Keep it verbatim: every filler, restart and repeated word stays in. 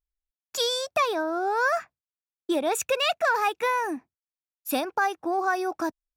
聞いたよ。よろしくね、後輩くん。先輩後輩を買って